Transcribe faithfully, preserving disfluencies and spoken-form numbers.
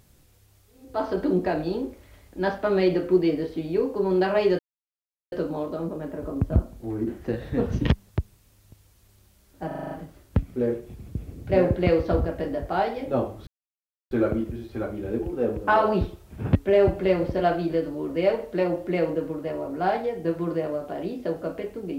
Passa't un camí, n'has pas mai de poder de suyo, com un darrere de tot mort, on va mettre com ça. Oui, sí. Pleu. Pleu, pleu, sau capet de palla. Non, c'est la, la vila de Bordeus. Ah oui, pleu, pleu, c'est la vila de Bordeus, pleu, pleu de Bordeus a Blaia, de Bordeus a París, sau capet tu